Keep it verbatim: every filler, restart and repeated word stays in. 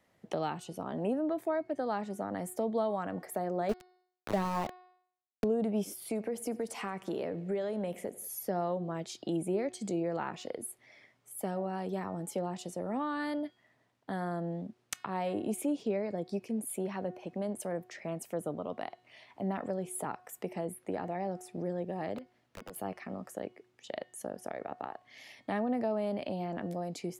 the lashes on. And even before I put the lashes on, I still blow on them because I like that glue to be super, super tacky. It really makes it so much easier to do your lashes. So uh, yeah, once your lashes are on, um, I, you see here, like you can see how the pigment sort of transfers a little bit. And that really sucks because the other eye looks really good, but this eye kind of looks like shit. So sorry about that. Now I'm going to go in and I'm going to